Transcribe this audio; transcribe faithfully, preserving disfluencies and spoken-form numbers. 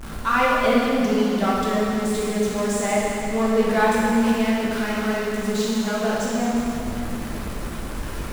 I am indeed, Doctor, Mister Dinsmore said, warmly grasping the hand the kind-hearted physician held out to him.